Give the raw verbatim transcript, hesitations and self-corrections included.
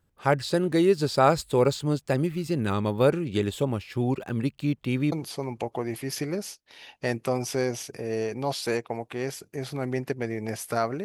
ہڈسن گٔیہِ زٕساس ژورَس منٛز تَمہِ وِزِ نامور ییٚلہِ سۄ مشہوٗر امریکی ٹی وی son un poco difíciles, entonces eh, no sé, como que es, es un ambiente medio inestable.